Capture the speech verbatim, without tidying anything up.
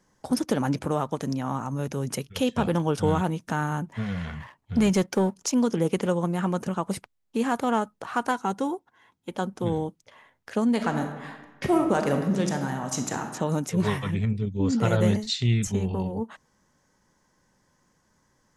콘서트를 많이 보러 가거든요. 아무래도 이제 케이팝 그렇죠. 이런 걸 음, 좋아하니까. 음, 근데 음, 이제 또 친구들 얘기 들어보면 한번 들어가고 싶기 하더라 하다가도 일단 음. 또 그런 데 가면 표를 구하기 너무 힘들잖아요. 진짜 저는 정말. 요구하기 힘들고 사람에 네네 치이고 치고